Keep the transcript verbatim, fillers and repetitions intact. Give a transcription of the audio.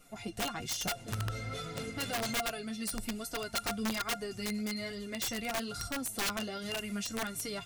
محيط العيش. هذا ونظر المجلس في مستوى تقدم عدد من المشاريع الخاصة على غرار مشروع سياحي